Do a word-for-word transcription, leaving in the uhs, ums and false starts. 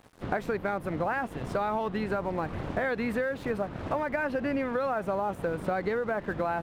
I actually found some glasses. So I hold these up. I'm like, hey, are these yours? She was like, oh my gosh, I didn't even realize I lost those. So I gave her back her glasses.